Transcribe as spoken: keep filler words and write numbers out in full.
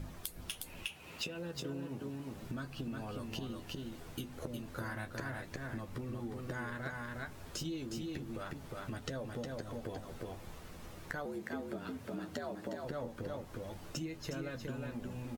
Chala dungu maki moloki ikunkara mapulu tara tie pipa mateo pok kawi pipa mateo pok tie chala dungu